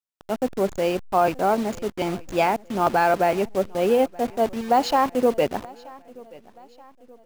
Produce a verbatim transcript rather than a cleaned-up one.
اهداف توسعه پایدار مثل جنسیت، نابرابری توسعه اقتصادی و شهری رو بدهد.